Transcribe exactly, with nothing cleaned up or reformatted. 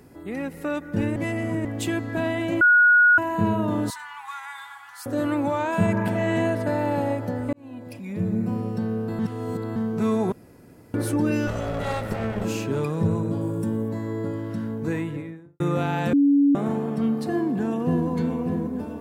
If a picture paints a thousand words, then why can't I paint you? The words will never show the you I